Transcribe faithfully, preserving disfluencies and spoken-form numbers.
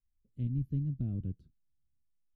anything about it.